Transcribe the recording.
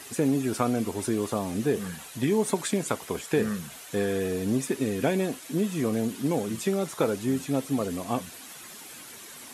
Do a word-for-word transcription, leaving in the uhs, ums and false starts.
にせんにじゅうさんねんど補正予算案で利用促進策として、うんえー、来年にじゅうよねんのいちがつからじゅういちがつまでのあ